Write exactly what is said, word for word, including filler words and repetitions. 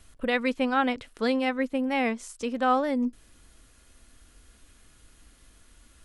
put everything on it, fling everything there, stick it all in.